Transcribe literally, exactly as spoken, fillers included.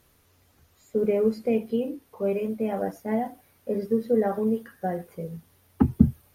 Zure usteekin koherentea bazara, ez duzu lagunik galtzen.